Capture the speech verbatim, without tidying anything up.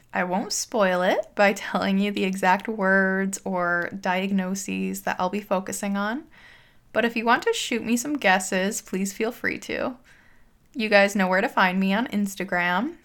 I won't spoil it by telling you the exact words or diagnoses that I'll be focusing on, but if you want to shoot me some guesses, please feel free to. You guys know where to find me on Instagram.